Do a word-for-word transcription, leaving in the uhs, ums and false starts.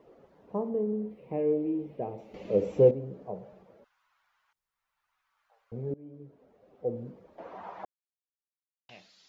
How many calories does a serving of ordinary om have?